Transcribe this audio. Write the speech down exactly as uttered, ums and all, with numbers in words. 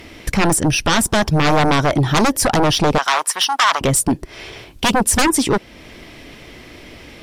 kam es im Spaßbad Maja Mare in Halle zu einer Schlägerei zwischen Badegästen. Gegen zwanzig Uhr